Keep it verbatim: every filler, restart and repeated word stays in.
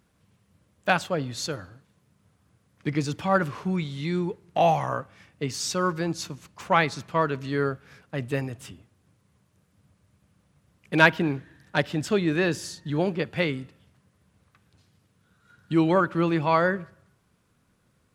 That's why you serve. Because it's part of who you are, a servant of Christ. It's part of your identity. And I can, I can tell you this, you won't get paid. You'll work really hard.